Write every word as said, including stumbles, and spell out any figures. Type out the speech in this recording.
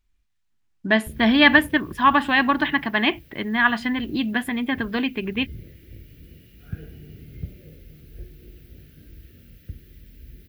بس هي بس صعبة شوية برضو احنا كبنات، ان علشان الايد بس ان انت هتفضلي تجدفي.